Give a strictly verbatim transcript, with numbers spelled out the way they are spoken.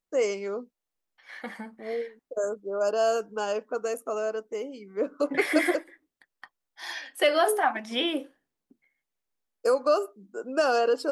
Tenho. Muitas. Eu era na época da escola eu era terrível. Você gostava de ir? Eu gosto. Não, era tipo